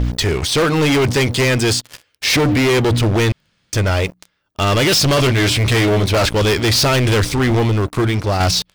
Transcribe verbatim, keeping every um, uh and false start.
too. Certainly you would think Kansas should be able to win tonight. Um, I guess some other news from K U women's basketball. They, they signed their three-woman recruiting class